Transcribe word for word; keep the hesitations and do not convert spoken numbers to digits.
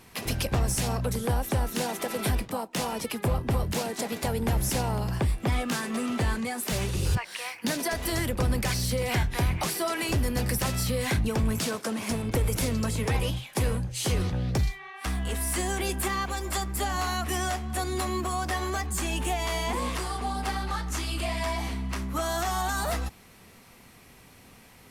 빛게 어서 우리 love love love 따분하게 뻗어 여기 what what what 잡이 따윈 없어 날 맞는다면 say it 남자들을 보는 가시 억소리는 그 사치 용을 조금 흔들릴 틈없이 ready to shoot 입술이 다 번졌어 그 어떤 놈보다 멋지게 누구보다 멋지게